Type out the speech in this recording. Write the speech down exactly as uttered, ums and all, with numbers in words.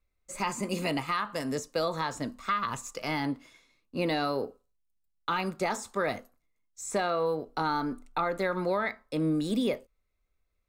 This hasn't even happened. This bill hasn't passed. And, you know, I'm desperate. So um, are there more immediate